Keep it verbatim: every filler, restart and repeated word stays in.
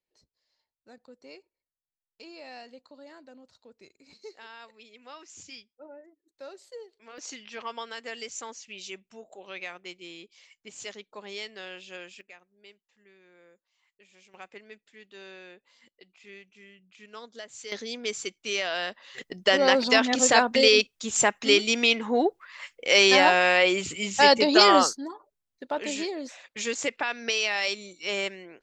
d'un côté et euh, les Coréens d'un autre côté. Ah oui, moi aussi. Ouais, toi aussi. Moi aussi, durant mon adolescence, oui, j'ai beaucoup regardé des, des séries coréennes. Euh, Je, je garde même plus, euh, je, je me rappelle même plus de, du, du, du nom de la série, mais c'était euh, d'un Euh, J'en acteur ai qui regardé. s'appelait qui s'appelait Hmm. Lee Min-ho et Ah, euh, ils, ils ah, The étaient dans, Heroes, non? C'est pas The je, Heroes. je sais pas, mais euh, il- euh,